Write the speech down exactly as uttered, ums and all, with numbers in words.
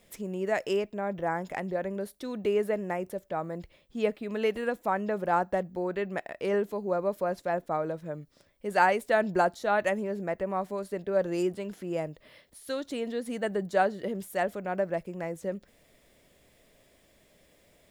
He neither ate nor drank, and during those two days and nights of torment, he accumulated a fund of wrath that boded ill for whoever first fell foul of him. His eyes turned bloodshot, and he was metamorphosed into a raging fiend. So changed was he that the judge himself would not have recognized him.